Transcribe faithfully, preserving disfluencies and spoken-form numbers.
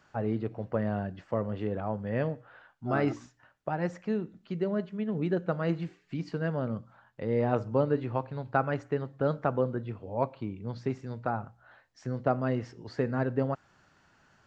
parei de acompanhar de forma geral mesmo, Ah, mas parece que, que deu uma diminuída, tá mais difícil, né, mano? É, as bandas de rock não tá mais tendo tanta banda de rock, não sei se não tá, se não tá mais, o cenário deu uma